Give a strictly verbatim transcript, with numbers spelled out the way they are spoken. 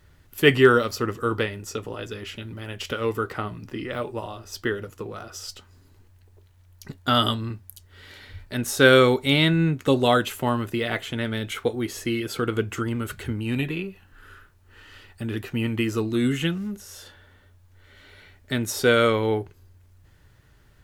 figure of sort of urbane civilization managed to overcome the outlaw spirit of the West. Um, and so in the large form of the action image, what we see is sort of a dream of community and a community's illusions. And so